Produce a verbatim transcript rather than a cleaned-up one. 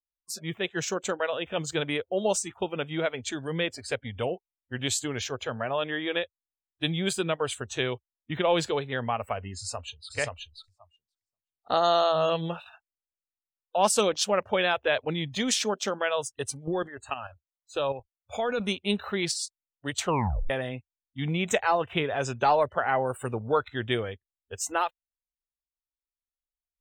and you think your short-term rental income is going to be almost the equivalent of you having two roommates, except you don't, you're just doing a short-term rental on your unit, then use the numbers for two. You could always go in here and modify these assumptions. Okay? Assumptions. Um. Also, I just want to point out that when you do short-term rentals, it's more of your time. So part of the increased return you're getting, you need to allocate as a dollar per hour for the work you're doing. It's not